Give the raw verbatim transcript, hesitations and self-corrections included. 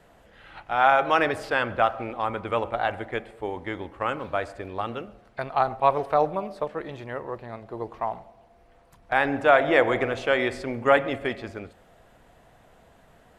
Uh, my name is Sam Dutton. I'm a developer advocate for Google Chrome. I'm based in London. And I'm Pavel Feldman, software engineer working on Google Chrome. And uh, yeah, we're going to show you some great new features in